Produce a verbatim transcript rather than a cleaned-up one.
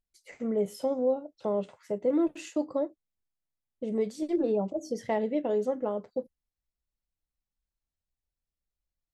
Si tu me laisses sans voix, enfin, je trouve ça tellement choquant. Je me dis, mais en fait, ce serait arrivé par exemple à un